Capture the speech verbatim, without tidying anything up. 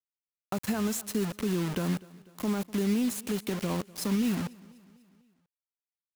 att hennes tid på jorden kommer att bli minst lika bra som min.